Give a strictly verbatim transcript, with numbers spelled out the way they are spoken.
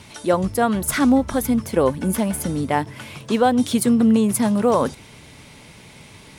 영 점 삼오 퍼센트로 인상했습니다. 이번 기준금리 인상으로